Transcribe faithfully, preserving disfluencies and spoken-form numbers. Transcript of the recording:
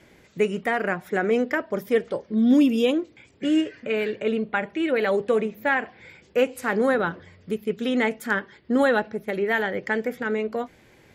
de guitarra flamenca, por cierto, muy bien, y el, el impartir o el autorizar esta nueva disciplina, esta nueva especialidad, la de cante flamenco,